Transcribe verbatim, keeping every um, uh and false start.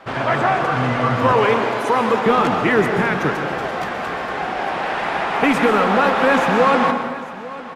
Throwing from the gun, here's Patrick. He's going to let this one